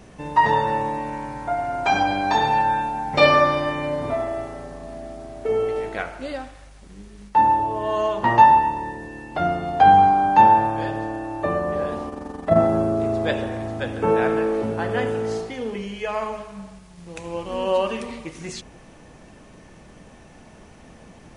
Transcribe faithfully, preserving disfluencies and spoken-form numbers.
Ja, ja. Oh. Yes. Yes. It's better. It's better. And, and I think still young. It's this.